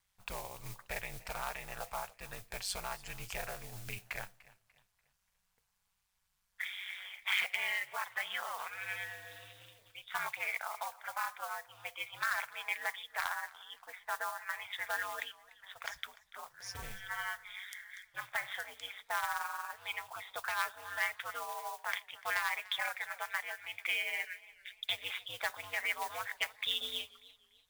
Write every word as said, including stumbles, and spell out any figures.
per entrare nella parte del personaggio di Chiara Lubich? Eh, guarda, io mh, diciamo che ho provato ad immedesimarmi nella vita di questa donna, nei suoi valori soprattutto. Sì. Non, non penso che esista, almeno in questo caso, un metodo particolare. È chiaro che è una donna realmente esistita, quindi avevo molti appigli